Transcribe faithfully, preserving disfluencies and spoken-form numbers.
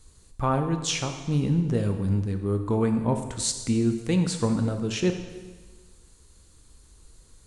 Pirates shut me in there when they were going off to steal things from another ship.